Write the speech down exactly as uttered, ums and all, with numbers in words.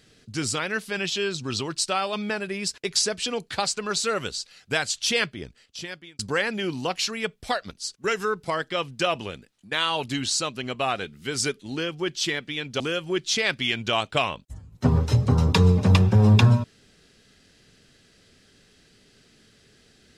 Designer finishes, resort-style amenities, exceptional customer service. That's Champion. Champion's brand new luxury apartments. River Park of Dublin. Now do something about it. Visit live with champion live with champion dot com.